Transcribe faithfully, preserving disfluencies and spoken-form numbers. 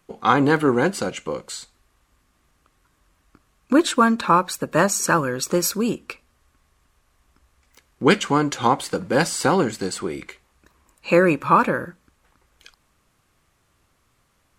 I never read such books. Which one tops the best sellers this week? Which one tops the best sellers this week? Harry Potter.